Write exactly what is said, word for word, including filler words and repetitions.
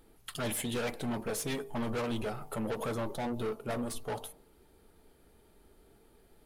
Elle fut directement placée en Oberliga comme représentante de l'Amosport.